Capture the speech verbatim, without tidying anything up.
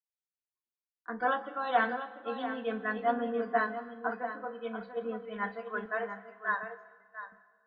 Antolatzeko eran, egin diren planteamenduetan, aurkeztuko diren esperientzien arteko elkarrizketetan.